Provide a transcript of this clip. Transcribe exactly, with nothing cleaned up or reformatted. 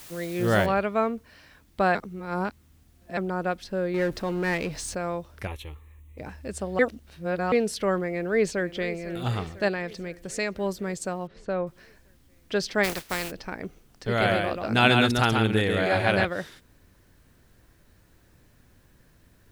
reuse right. a lot of them. But uh, I'm not up to a year till May, so. Gotcha. Yeah, it's a lot of brainstorming and researching, and uh-huh. then I have to make the samples myself. So just trying to find the time to right. get it all done. Not, not enough time, time in the day, right? Yeah, I had never. A,